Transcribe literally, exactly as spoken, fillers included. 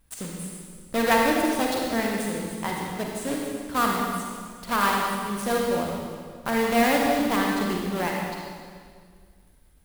The records of such occurrences as eclipses, comets, tides, and so forth are invariably found to be correct.